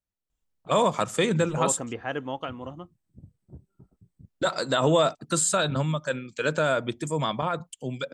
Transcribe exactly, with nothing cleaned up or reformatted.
اه حرفيا ده اللي هو حصل. كان بيحارب مواقع المراهنه. لا ده هو قصه ان هم كانوا ثلاثه بيتفقوا مع بعض،